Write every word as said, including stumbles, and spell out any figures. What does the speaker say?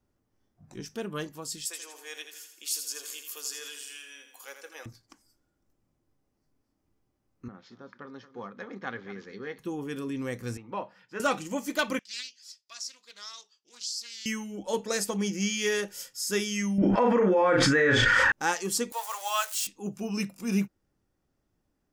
Eu espero bem que vocês estejam a ver isto a dizer rico fazeres corretamente. Não, isto está de pernas para o ar. Devem estar a ver, Zé. Eu é que estou a ver ali no ecrãzinho. Bom, Zezocos, vou ficar por aqui. Passem no canal. Hoje saiu Outlast ao meio-dia. Saiu Overwatch, Zé. Ah, eu sei que o Overwatch, o público...